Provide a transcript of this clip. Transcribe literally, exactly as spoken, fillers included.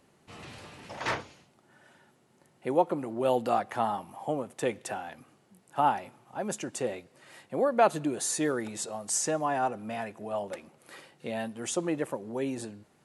Hey, welcome to well dot com, home of TIG time. Hi, I'm Mister TIG, and we're about to do a series on semi-automatic welding. And there's so many different ways of